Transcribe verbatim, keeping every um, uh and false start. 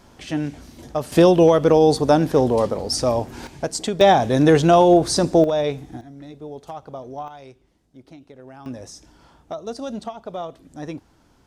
of filled orbitals with unfilled orbitals. So that's too bad. And there's no simple way, and maybe we'll talk about why you can't get around this. Uh, let's go ahead and talk about, I think,